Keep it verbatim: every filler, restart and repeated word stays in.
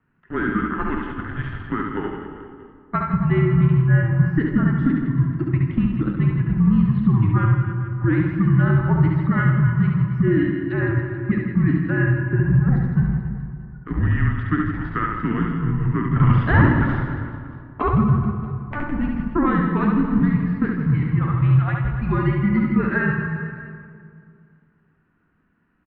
Please, a couple of conditions will go. Possibly meaning that sit on a tree would be key to a thing that is needed story run. Grace and love what they describe as things to, uh, get through it, uh, the rest of them. Were you expecting that size of the house? Uh, oh, I can be surprised, but I wasn't really expecting it, you know what I mean? I can see why they did it, but, uh,